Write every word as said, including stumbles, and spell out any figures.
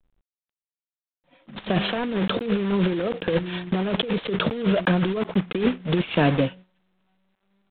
Sa femme trouve une enveloppe dans laquelle se trouve un doigt coupé de Chad.